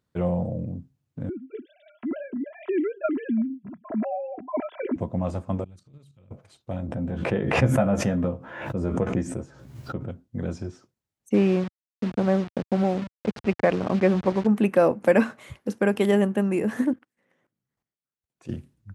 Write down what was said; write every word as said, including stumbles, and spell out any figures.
pero eh, un poco más a fondo las cosas para, pues, para entender qué, qué están haciendo los deportistas. Súper, gracias. Sí, siempre me gusta como explicarlo, aunque es un poco complicado, pero espero que hayas entendido. Sí.